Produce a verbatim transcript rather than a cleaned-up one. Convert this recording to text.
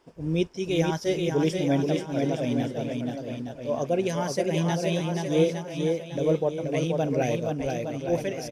उम्मीद थी कि यहाँ से बुलिश मोमेंटम आएगा कहीं ना कहीं ना कहीं ना तो अगर यहाँ से कहीं ना कहीं ये ये डबल बॉटम नहीं बन रहा है बन रहा है तो फिर